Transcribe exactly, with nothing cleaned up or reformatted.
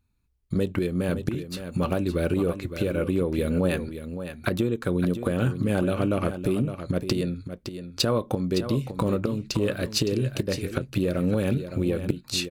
me dwe me abic mwaka alip aryo ki pyera aryo wi ang'wen. Ajoli ka winyo kwena me aloka loka piny matin. Cawa kombedi kono dong tye acel ki dakika pyera ang'wen wi abic.